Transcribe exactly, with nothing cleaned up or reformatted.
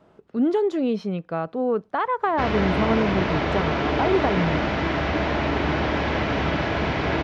운전 중이시니까 또 따라가야 되는 상황들도 있잖아요, 빨리 달리는.